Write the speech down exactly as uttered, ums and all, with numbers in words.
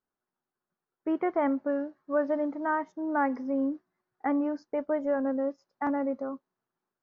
Peter Temple was an international magazine and newspaper journalist and editor.